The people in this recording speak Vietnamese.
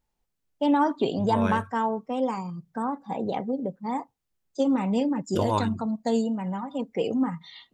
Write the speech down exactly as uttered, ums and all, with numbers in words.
Cái nói chuyện Đúng dăm ba rồi. câu cái là có thể giải quyết được hết. Chứ mà nếu mà chỉ Đúng ở rồi. trong công ty mà nói theo kiểu mà